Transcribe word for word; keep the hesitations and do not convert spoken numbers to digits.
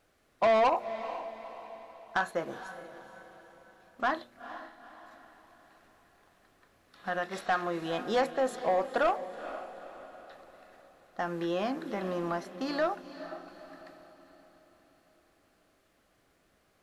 o hacer esto, ¿vale? La verdad que está muy bien. Y este es otro también del mismo estilo.